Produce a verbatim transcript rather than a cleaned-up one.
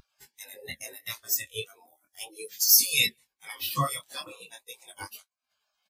and then, and then emphasize it even more. And you see it, and I'm sure you're coming in and thinking about